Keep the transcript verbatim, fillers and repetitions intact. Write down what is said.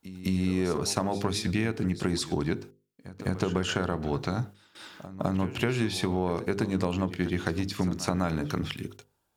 И само по себе это не происходит. Это большая работа. Но прежде всего это не должно переходить в эмоциональный конфликт.